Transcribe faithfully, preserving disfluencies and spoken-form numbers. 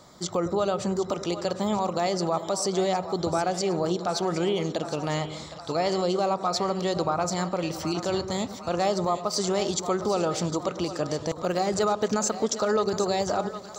Equal to वाले option के ऊपर क्लिक करते हैं और गाइज वापस से जो है आपको दोबारा से वही पासवर्ड री एंटर करना है। तो गाइज वही वाला पासवर्ड हम जो है दोबारा से यहाँ पर फिल कर लेते हैं और गाइज वापस से जो है इक्वल टू वाले ऑप्शन के ऊपर क्लिक कर देते हैं। और गाइज जब आप इतना सब कुछ कर लोगे तो गाइज अब